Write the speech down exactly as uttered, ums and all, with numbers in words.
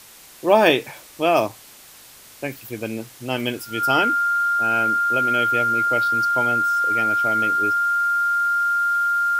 Right, well, thank you for the nine minutes of your time. Um, let me know if you have any questions, comments. Again, I try and make this